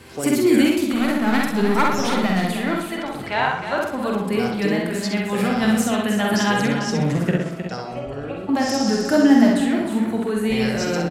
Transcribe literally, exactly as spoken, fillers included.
C'est une idée qui pourrait nous permettre de nous rapprocher de la nature. C'est en tout cas votre volonté. Lionel Costinet, bonjour, bienvenue sur l'antenne d'Arte Radio. Fondateur de Comme la Nature, vous proposez euh,